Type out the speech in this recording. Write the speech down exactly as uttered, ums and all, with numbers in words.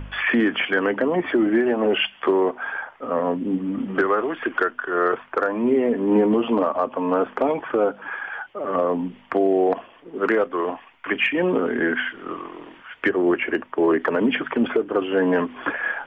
все члены комиссии уверены, что э, Беларуси как э, стране не нужна атомная станция э, по ряду причин, и, в первую очередь по экономическим соображениям.